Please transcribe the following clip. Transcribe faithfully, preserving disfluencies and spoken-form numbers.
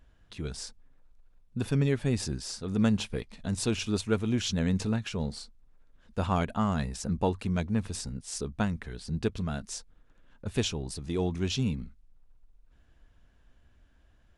The familiar faces of the Menshevik and socialist revolutionary intellectuals, the hard eyes and bulky magnificence of bankers and diplomats, officials of the old regime.